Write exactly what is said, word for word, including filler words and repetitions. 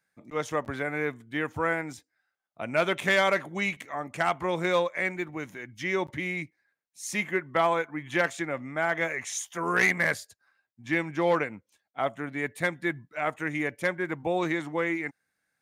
U S Representative, dear friends, another chaotic week on Capitol Hill ended with a G O P secret ballot rejection of MAGA extremist Jim Jordan after the attempted after he attempted to bully his way in